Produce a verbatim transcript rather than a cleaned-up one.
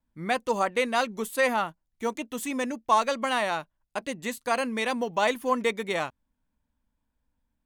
ਮੈਂ ਤੁਹਾਡੇ ਨਾਲ ਗੁੱਸੇ ਹਾਂ ਕਿਉਂਕਿ ਤੁਸੀਂ ਮੈਨੂੰ ਪਾਗਲ ਬਣਾਇਆ ਅਤੇ ਜਿਸ ਕਾਰਨ ਮੇਰਾ ਮੋਬਾਈਲ ਫੋਨ ਡਿੱਗ ਗਿਆ।